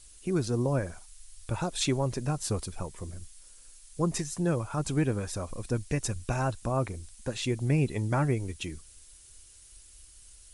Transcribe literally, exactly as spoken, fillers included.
He was a lawyer. Perhaps she wanted that sort of help from him. Wanted to know how to rid of herself of the bitter, bad bargain that she had made in marrying the Jew.